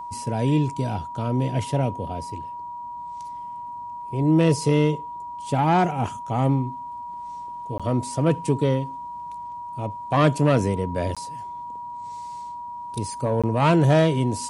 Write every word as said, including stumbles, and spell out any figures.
Israel के अहकाम अशरा को हासिल है। इनमें से चार अहकाम को हम समझ चुके, अब पांचवा ज़ेर बहस है। इसका उन्वान है इंसान